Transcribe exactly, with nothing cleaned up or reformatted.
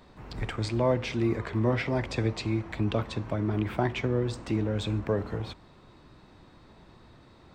It was largely a commercial activity conducted by manufacturers, dealers and brokers.